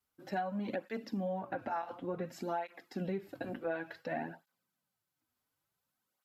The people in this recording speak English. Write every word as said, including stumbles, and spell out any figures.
tell me a bit more about what it's like to live and work there.